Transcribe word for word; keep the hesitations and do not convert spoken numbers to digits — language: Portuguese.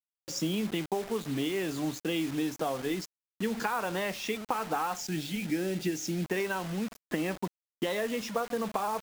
assim, tem poucos meses, uns três meses talvez, e um cara, né, cheio de pedaço, gigante, assim, treina há muito tempo, e aí a gente batendo papo,